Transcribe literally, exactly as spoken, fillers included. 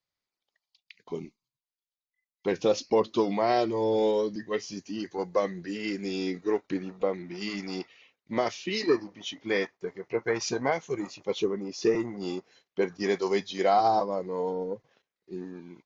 con- per trasporto umano di qualsiasi tipo, bambini, gruppi di bambini, ma file di biciclette che proprio ai semafori si facevano i segni per dire dove giravano.